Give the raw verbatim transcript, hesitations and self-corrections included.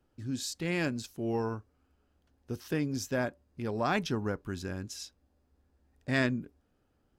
who stands for the things that Elijah represents, and